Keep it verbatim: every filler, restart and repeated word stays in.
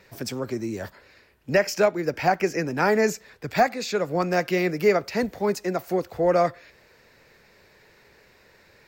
Offensive Rookie of the Year. Next up, we have the Packers and the Niners. The Packers should have won that game. They gave up ten points in the fourth quarter.